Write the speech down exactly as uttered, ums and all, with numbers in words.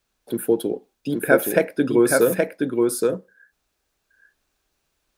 Im Foto. Die perfekte Größe. Die perfekte Größe.